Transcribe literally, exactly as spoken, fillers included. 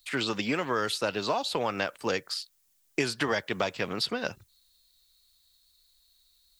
Masters of the Universe, that is also on Netflix, is directed by Kevin Smith.